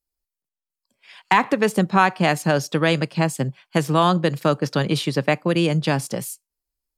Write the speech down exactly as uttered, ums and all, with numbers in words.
Activist and podcast host DeRay McKesson has long been focused on issues of equity and justice.